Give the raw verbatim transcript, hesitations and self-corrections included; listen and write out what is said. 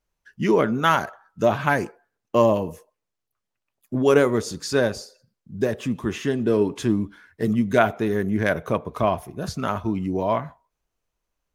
You are not the height of whatever success that you crescendoed to and you got there and you had a cup of coffee. That's not who you are.